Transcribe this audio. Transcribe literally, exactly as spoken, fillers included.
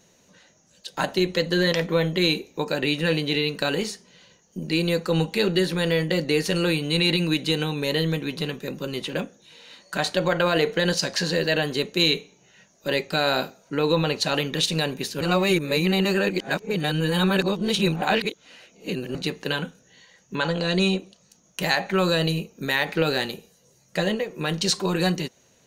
అతి పెద్దదైనటువంటి ఒక regional engineering college. దీని యొక్క ముఖ్య ఉద్దేశం ఏంటంటే దేశంలో ఇంజనీరింగ్ విద్యను, మేనేజ్మెంట్ విద్యను పెంపొందించడం. కష్టపడ్డ వాళ్ళు ఎప్పుడైనా సక్సెస్ అవుతారని చెప్పి వారి యొక్క లోగో మనకి చాలా ఇంట్రెస్టింగ్గా అనిపిస్తుంది. చెప్తున్నాను, మనం కానీ క్యాట్లో కానీ మ్యాట్లో కానీ కదండి మంచి స్కోర్ కానీ